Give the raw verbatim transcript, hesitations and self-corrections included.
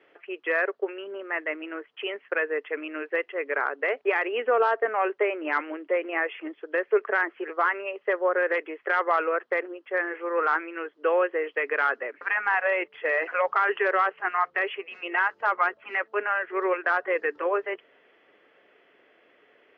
fi ger cu minime de minus cincisprezece minus zece grade, iar izolat în Oltenia, Muntenia și în sud-estul Transilvaniei se vor înregistra valori termice în jurul la minus douăzeci de grade. Vremea rece, local geroasă noaptea și dimineața, va ține până în jurul datei de douăzeci